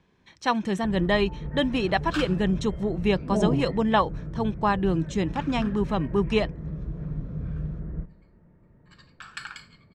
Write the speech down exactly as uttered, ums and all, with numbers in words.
Trong thời gian gần đây, đơn vị đã phát hiện gần chục vụ việc có dấu hiệu buôn lậu thông qua đường chuyển phát nhanh bưu phẩm bưu kiện.